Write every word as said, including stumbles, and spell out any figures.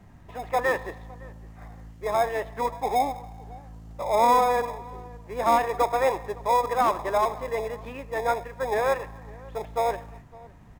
som skal løses. Vi har stort behov, og vi har gått og ventet på gravetillatelse i lengre tid. En entreprenør som står